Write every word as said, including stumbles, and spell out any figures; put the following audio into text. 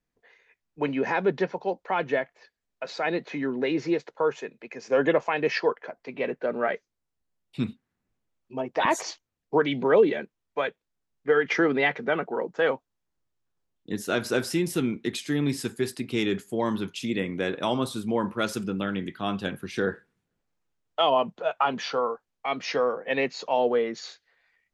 When you have a difficult project, assign it to your laziest person because they're going to find a shortcut to get it done right. Hmm. Like, that's pretty brilliant, but very true in the academic world too. It's I've I've seen some extremely sophisticated forms of cheating that almost is more impressive than learning the content for sure. Oh, I'm I'm sure. I'm sure. And it's always,